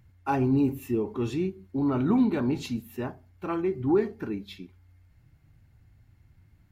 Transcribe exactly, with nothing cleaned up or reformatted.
Ha inizio così una lunga amicizia tra le due attrici.